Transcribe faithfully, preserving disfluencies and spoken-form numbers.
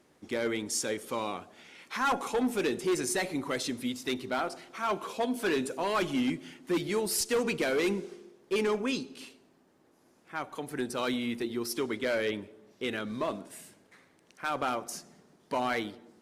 going so far. How confident, here's a second question for you to think about, how confident are you that you'll still be going in a week? How confident are you that you'll still be going in a month? How about by